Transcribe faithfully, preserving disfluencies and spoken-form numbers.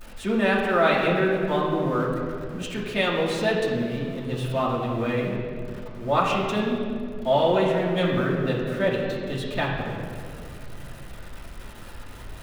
Soon after I entered upon the work, Mister Campbell said to me in his fatherly way, "Washington, always remember that credit is capital."